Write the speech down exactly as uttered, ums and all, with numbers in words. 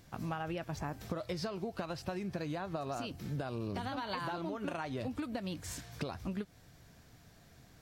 me l'havia passat. Però és algú que ha d'estar dintre ja de la, sí. del, del món ratlla. Un club d'amics. Clar. Un club